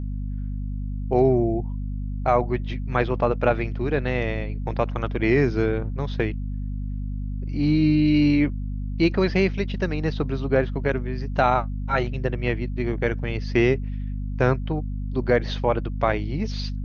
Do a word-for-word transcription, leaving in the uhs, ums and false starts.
Ou algo de, mais voltado para aventura, né? Em contato com a natureza, não sei. E, e aí comecei a refletir também, né, sobre os lugares que eu quero visitar ainda na minha vida, que eu quero conhecer, tanto lugares fora do país